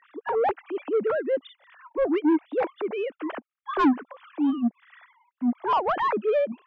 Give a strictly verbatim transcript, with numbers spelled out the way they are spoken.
Witnessed yesterday's wonderful scene and saw what I did.